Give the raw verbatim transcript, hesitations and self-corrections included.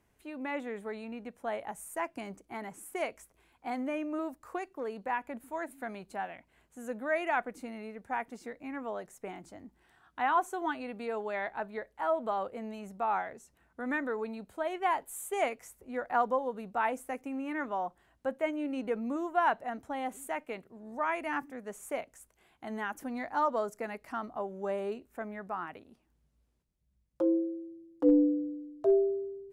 few measures where you need to play a second and a sixth, and they move quickly back and forth from each other. This is a great opportunity to practice your interval expansion. I also want you to be aware of your elbow in these bars. Remember, when you play that sixth, your elbow will be bisecting the interval, but then you need to move up and play a second right after the sixth, and that's when your elbow is going to come away from your body.